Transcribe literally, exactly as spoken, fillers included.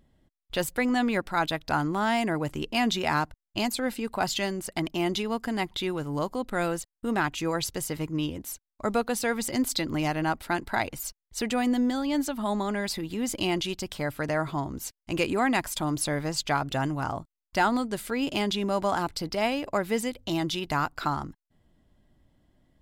Just bring them your project online or with the Angie app, answer a few questions, and Angie will connect you with local pros who match your specific needs. Or book a service instantly at an upfront price. So join the millions of homeowners who use Angie to care for their homes and get your next home service job done well. Download the free Angie mobile app today or visit Angie dot com.